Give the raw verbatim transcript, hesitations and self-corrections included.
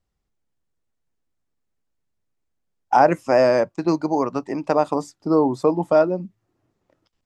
عارف آه، ابتدوا يجيبوا ايرادات امتى بقى؟ خلاص ابتدوا يوصلوا فعلا.